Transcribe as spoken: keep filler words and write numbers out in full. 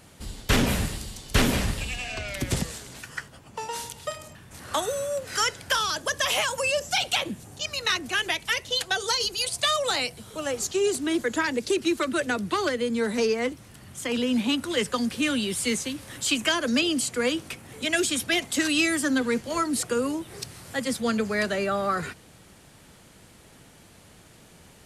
Oh, good God! What the hell were you thinking? Give me my gun back. I can't believe you stole it. Well, excuse me for trying to keep you from putting a bullet in your head. Saline Hinkle is gonna kill you, sissy. She's got a mean streak. You know, she spent two years in the reform school. I just wonder where they are.